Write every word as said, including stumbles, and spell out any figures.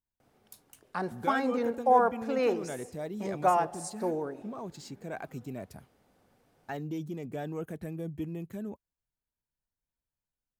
and finding our place in God's story. Kuma a wace shekara aka gina ta? An dai gina ganuwar katangar birnin Kano